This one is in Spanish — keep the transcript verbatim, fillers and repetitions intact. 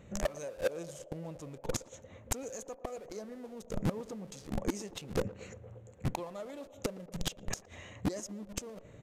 O sea, es un montón de cosas. Entonces está padre y a mí me gusta, me gusta muchísimo. Y se chingan. El coronavirus, tú también te chingas. Ya es mucho